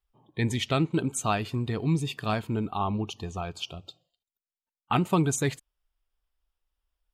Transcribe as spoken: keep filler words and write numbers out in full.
denn sie standen im Zeichen der um sich greifenden Armut der Salzstadt. Anfang des sechzehnten